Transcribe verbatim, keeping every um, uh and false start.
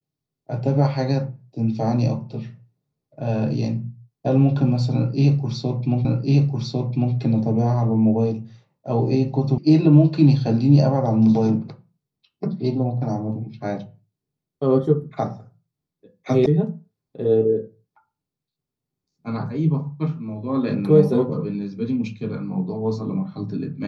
أتابع حاجة تنفعني أكتر. آه يعني هل ممكن مثلا إيه كورسات ممكن إيه كورسات ممكن أتابعها على الموبايل، أو إيه كتب، إيه اللي ممكن يخليني أبعد عن الموبايل، إيه اللي ممكن أعمله مش عارف. هو شوف، حتى هي حتى فيها آه، أنا حقيقي بفكر في الموضوع، لأن كويس الموضوع أوي. بقى بالنسبة لي مشكلة، الموضوع وصل لمرحلة الإدمان.